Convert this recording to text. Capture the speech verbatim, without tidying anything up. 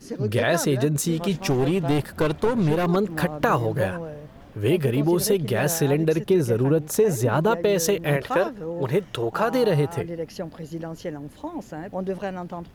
Gas agency की चोरी देखकर तो मेरा मन खट्टा हो गया। वे गरीबों से गैस सिलेंडर की जरूरत से ज्यादा पैसे ऐंठकर उन्हें धोखा दे रहे थे।